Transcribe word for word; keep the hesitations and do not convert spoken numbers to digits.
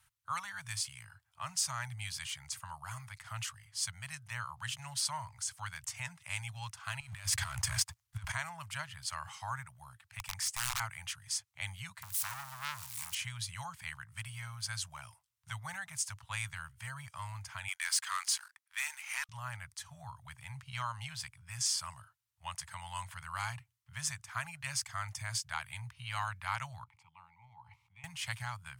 Earlier this year, unsigned musicians from around the country submitted their original songs for the tenth annual Tiny Desk Contest. The panel of judges are hard at work picking standout entries, and you can follow along and choose your favorite videos as well. The winner gets to play their very own Tiny Desk concert, then headline a tour with N P R Music this summer. Want to come along for the ride? Visit tiny desk contest dot n p r dot org to learn more, then check out the